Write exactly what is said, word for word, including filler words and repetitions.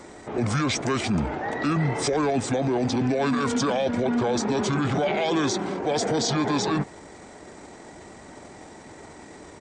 Und wir sprechen in Feuer und Flamme, unserem neuen F C A-Podcast, natürlich über alles, was passiert ist in